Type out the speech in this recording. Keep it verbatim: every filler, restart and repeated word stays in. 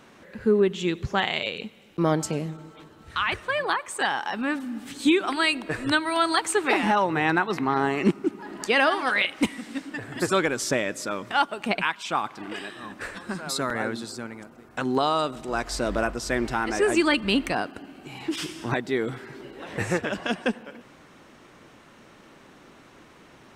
Who would you play? Monty. I'd play Lexa. I'm a huge, I'm like number one Lexa fan. What the hell, man? That was mine. Get over it. I'm still gonna say it, so oh, okay. Act shocked in a minute. Oh. I'm sorry, I was just zoning out. I loved Lexa, but at the same time, it's because you like makeup. Well, I do.